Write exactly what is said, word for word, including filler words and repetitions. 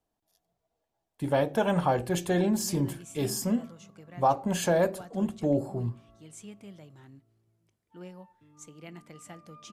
Die weiteren Haltestellen sind Essen, Wattenscheid und Bochum.